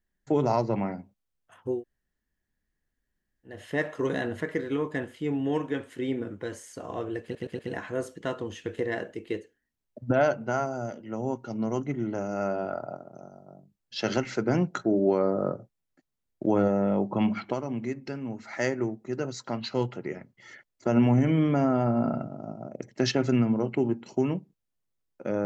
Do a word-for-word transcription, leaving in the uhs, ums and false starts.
فوق العظمة يعني. هو انا فاكره، انا فاكر اللي هو كان فيه مورجان فريمان بس، اه لكن لكن الاحداث بتاعته مش فاكرها قد كده. ده ده اللي هو كان راجل آه، شغال في بنك و... و... وكان محترم جدا وفي حاله وكده، بس كان شاطر يعني. فالمهم آه، اكتشف إن مراته بتخونه.